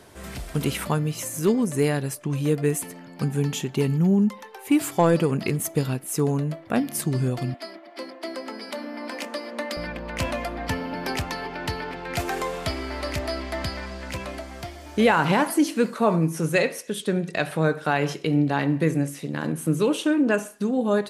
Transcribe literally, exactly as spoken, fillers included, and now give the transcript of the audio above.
Und ich freue mich so sehr, dass du hier bist und wünsche dir nun viel Freude und Inspiration beim Zuhören. Ja, herzlich willkommen zu Selbstbestimmt erfolgreich in deinen Business-Finanzen. So schön, dass du heute